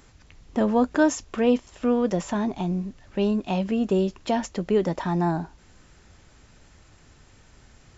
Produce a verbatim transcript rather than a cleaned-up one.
the workers braved through The Sun and rain every day just to build the tunnel